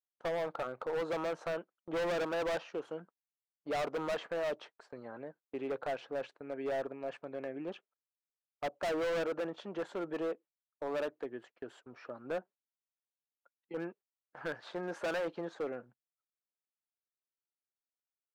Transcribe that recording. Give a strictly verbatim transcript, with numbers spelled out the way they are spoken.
Tamam kanka, o zaman sen yol aramaya başlıyorsun. Yardımlaşmaya açıksın yani. Biriyle karşılaştığında bir yardımlaşma dönebilir. Hatta yol aradığın için cesur biri olarak da gözüküyorsun şu anda. Şimdi, şimdi sana ikinci sorum.